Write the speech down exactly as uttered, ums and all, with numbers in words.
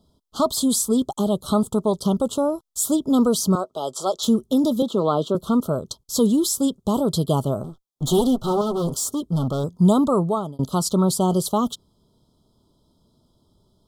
Helps you sleep at a comfortable temperature? Sleep Number smart beds let you individualize your comfort, so you sleep better together. J D Power ranks Sleep Number number one in customer satisfaction.